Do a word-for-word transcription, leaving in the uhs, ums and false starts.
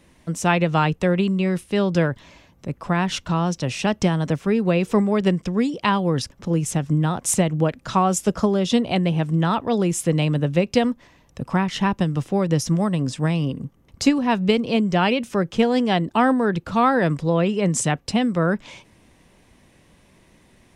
on side of I thirty near Fielder. The crash caused a shutdown of the freeway for more than three hours. Police have not said what caused the collision, and they have not released the name of the victim. The crash happened before this morning's rain. Two have been indicted for killing an armored car employee in September.